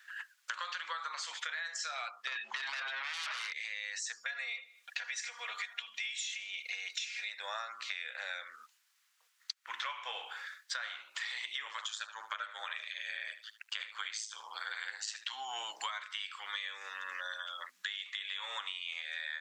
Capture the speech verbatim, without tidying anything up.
Per quanto riguarda la sofferenza de- dell'animale, eh, sebbene capisco quello che tu dici e ci credo anche, ehm, purtroppo, sai, io faccio sempre un paragone eh, che è questo, eh, se tu guardi come un, dei, dei leoni eh,